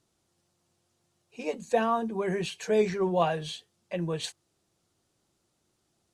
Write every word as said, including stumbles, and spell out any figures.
He had found where his treasure was and was